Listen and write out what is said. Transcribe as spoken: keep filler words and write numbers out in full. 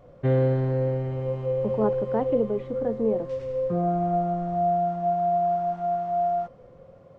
Укладка кафеля больших размеров.